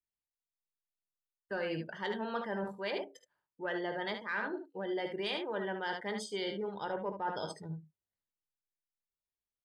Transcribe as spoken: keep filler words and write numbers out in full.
طيب هل هم كانوا اخوات ولا بنات عم ولا جيران ولا ما كانش ليهم قرابة ببعض اصلا؟